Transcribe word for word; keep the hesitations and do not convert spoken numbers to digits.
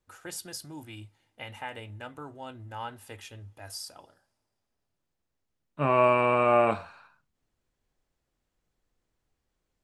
Christmas movie and had a number one nonfiction bestseller? Uh,